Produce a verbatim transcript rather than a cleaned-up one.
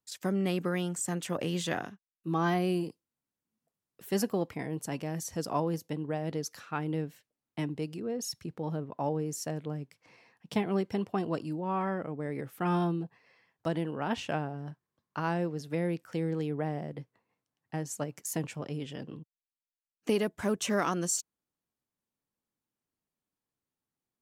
from neighboring Central Asia? My physical appearance, I guess, has always been read as kind of ambiguous. People have always said, like, I can't really pinpoint what you are or where you're from. But in Russia, I was very clearly read as, like, Central Asian. They'd approach her on the street.